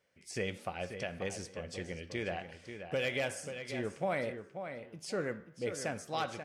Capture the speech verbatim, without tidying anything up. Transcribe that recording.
save five, save ten five, basis points, ten you're going to do that. Do that. But I guess, but I guess to your point, to your point it sort of it makes sort of sense logically.